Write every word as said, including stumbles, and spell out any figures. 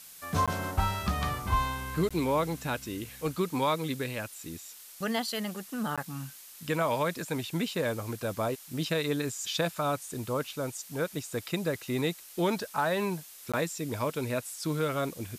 Guten Morgen, Tati. Und guten Morgen, liebe Herzis. Wunderschönen guten Morgen. Genau, heute ist nämlich Michael noch mit dabei. Michael ist Chefarzt in Deutschlands nördlichster Kinderklinik und allen fleißigen Haut- und Herz-Zuhörern und